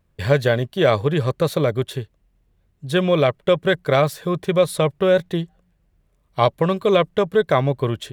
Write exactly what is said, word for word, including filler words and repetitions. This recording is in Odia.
ଏହା ଜାଣିକି ଆହୁରି ହତାଶ ଲାଗୁଛି ଯେ ମୋ ଲାପ୍‌ଟପ୍‌ରେ କ୍ରାସ୍ ହେଉଥିବା ସଫ୍ଟୱେୟାର୍‌ଟି ଆପଣଙ୍କ ଲାପ୍‌ଟପ୍‌ରେ କାମ କରୁଛି।